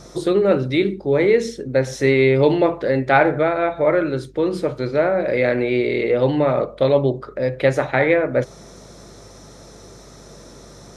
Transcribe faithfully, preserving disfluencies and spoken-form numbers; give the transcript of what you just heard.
وصلنا لديل كويس، بس هم انت عارف بقى حوار السبونسر ده، يعني هم طلبوا ك- كذا حاجة بس